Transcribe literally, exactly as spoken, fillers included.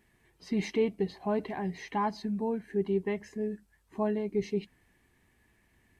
Sie steht bis heute als Staatssymbol für die wechselvolle Geschichte.